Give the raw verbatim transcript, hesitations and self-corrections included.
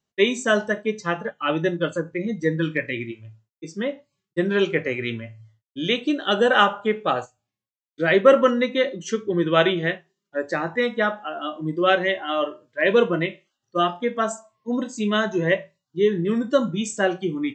तेईस साल तक के छात्र आवेदन कर सकते हैं जनरल कैटेगरी में, इसमें जनरल कैटेगरी में। लेकिन अगर आपके पास ड्राइवर बनने के इच्छुक उम्मीदवारी है, चाहते हैं कि आप उम्मीदवार है और ड्राइवर बने, तो आपके पास उम्र सीमा जो है ये न्यूनतम बीस साल की होनी